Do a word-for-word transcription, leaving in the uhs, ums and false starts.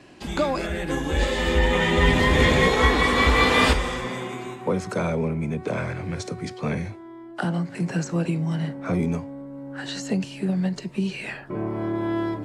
Going. What if God wanted me to die and I messed up his plan? I don't think that's what he wanted. How you know? I just think you were meant to be here.